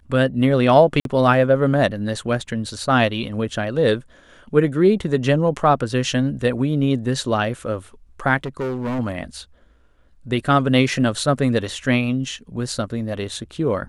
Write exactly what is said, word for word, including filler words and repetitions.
but nearly all people I have ever met in this Western society in which I live would agree to the general proposition that we need this life of practical romance, the combination of something that is strange with something that is secure.